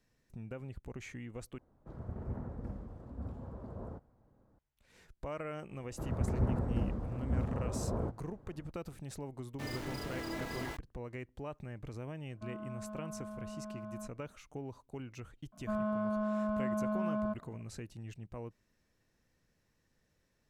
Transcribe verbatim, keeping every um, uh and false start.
С недавних пор еще и восточный. Пара новостей последних дней. Номер раз. Группа депутатов внесла в Госдуму законопроект, который предполагает платное образование для иностранцев в российских детсадах, школах, колледжах и техникумах. Проект закона опубликован на сайте Нижней Палаты.